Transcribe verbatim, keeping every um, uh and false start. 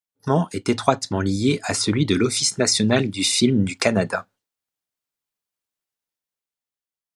Ce recrutement est étroitement lié à celui de l'Office national du film du Canada.